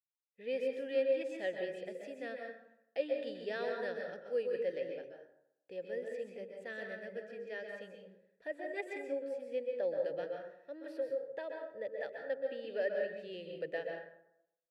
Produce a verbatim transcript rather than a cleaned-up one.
ꯔꯦꯁꯇꯨꯔꯦꯟꯠꯀꯤ service ꯑꯁꯤꯅ ꯑꯩꯒꯤ ꯌꯥꯎꯅ ꯑꯀꯣꯏꯕꯗ ꯂꯩꯕ ꯇꯦꯕꯜꯁꯤꯡꯗ ꯆꯥꯅꯅꯕ ꯆꯤꯟꯖꯥꯛꯁꯤꯡ ꯐꯖꯅ ꯁꯤꯟꯗꯣꯛ ꯁꯤꯟꯖꯤꯟ ꯇꯧꯗꯕ ꯑꯃꯁꯨꯡ ꯇꯞꯅ ꯇꯞꯅ ꯄꯤꯕ ꯑꯗꯨ ꯌꯦꯡꯕꯗ